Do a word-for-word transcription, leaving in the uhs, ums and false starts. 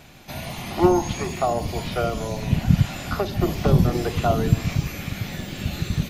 Hugely powerful servo, custom built undercarriage.